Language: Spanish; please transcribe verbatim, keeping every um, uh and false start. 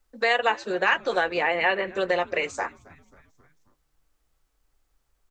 ver la ciudad todavía eh, adentro de la presa.